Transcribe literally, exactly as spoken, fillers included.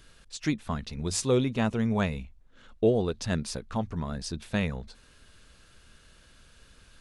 Street fighting was slowly gathering way. All attempts at compromise had failed.